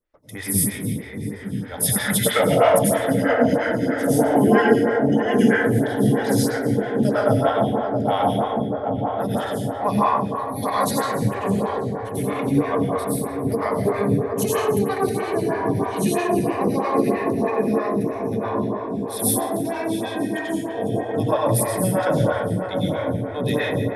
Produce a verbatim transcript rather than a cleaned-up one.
です。